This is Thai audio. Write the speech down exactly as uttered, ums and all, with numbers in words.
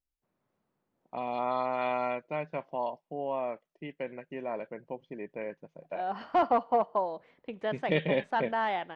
อ่าได้เฉพาะพวกที่เป็นนักกีฬาและเป็นพวกชีลีเดอร์จะใส่เอได้ อถึงจะใส่ผมสั้นได้อะนะ